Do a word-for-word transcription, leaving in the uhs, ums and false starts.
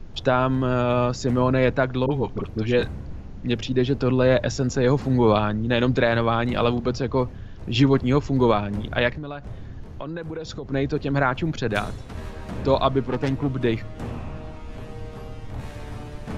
ptám uh, Simeone je tak dlouho, protože mně přijde, že tohle je esence jeho fungování, nejenom trénování, ale vůbec jako životního fungování. A jakmile on nebude schopný to těm hráčům předat, to, aby pro ten klub dej